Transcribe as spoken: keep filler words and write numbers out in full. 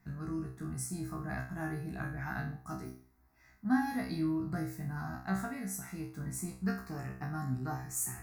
المرور التونسي فور إقراره الأربعاء المنقضي. ما رأي ضيفنا الخبير الصحي التونسي دكتور أمان الله السعد؟